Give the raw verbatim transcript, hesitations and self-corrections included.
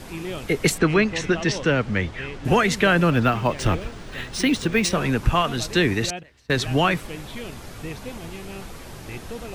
It's the winks that disturb me. What is going on in that hot tub? Seems to be something that partners do. This says wife